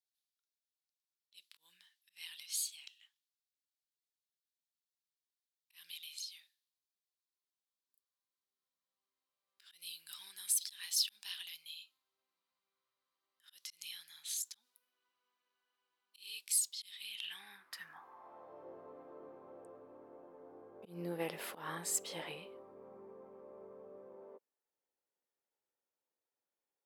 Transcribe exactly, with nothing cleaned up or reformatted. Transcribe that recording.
les paumes vers le ciel. Fermez les yeux. Prenez une grande inspiration par le nez. Retenez un instant et expirez lentement. Une nouvelle fois, inspirez.